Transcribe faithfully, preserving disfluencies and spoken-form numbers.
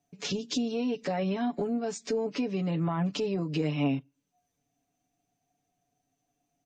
थी कि ये इकाइयां उन वस्तुओं के विनिर्माण के योग्य हैं